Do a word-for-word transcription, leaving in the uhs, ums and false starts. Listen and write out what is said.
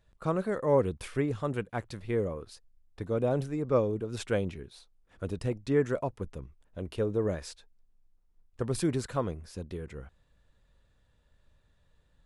Connachar ordered three hundred active heroes to go down to the abode of the strangers and to take Deirdre up with them and kill the rest. "The pursuit is coming," said Deirdre.